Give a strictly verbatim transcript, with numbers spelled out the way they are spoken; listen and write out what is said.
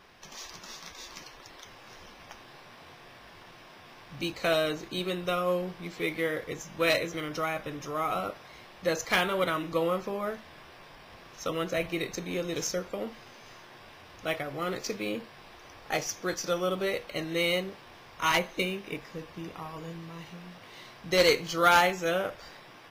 Because even though you figure it's wet, it's going to dry up and draw up. That's kind of what I'm going for. So once I get it to be a little circle, like I want it to be, I spritz it a little bit, and then I think it could be all in my hand, that it dries up